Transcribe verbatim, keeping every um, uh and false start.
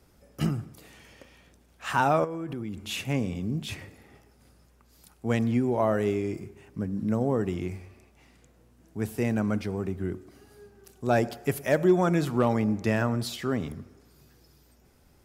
How do we change when you are a minority within a majority group? Like, if everyone is rowing downstream,